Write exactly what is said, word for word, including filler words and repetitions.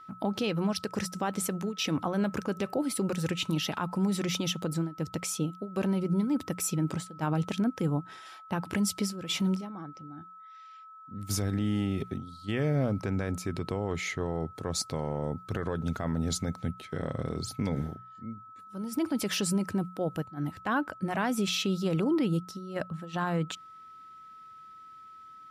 Окей, ви можете користуватися будь-чим, але, наприклад, для когось Uber зручніше, а комусь зручніше подзвонити в таксі. Uber не відмінив таксі, він просто дав альтернативу. Так, в принципі, з вирощеними діамантами. Взагалі є тенденції до того, що просто природні камені зникнуть, ну... Вони зникнуть, якщо зникне попит на них, так? Наразі ще є люди, які вважають,